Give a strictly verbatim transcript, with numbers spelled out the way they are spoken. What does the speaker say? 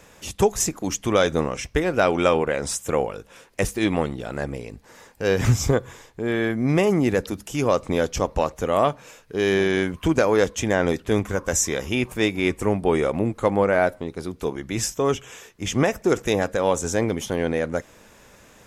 toxikus tulajdonos, például Lawrence Stroll, ezt ő mondja, nem én, mennyire tud kihatni a csapatra, tud-e olyat csinálni, hogy tönkreteszi a hétvégét, rombolja a munkamorát, mondjuk az utóbbi biztos, és megtörténhet-e az, ez engem is nagyon érdekel,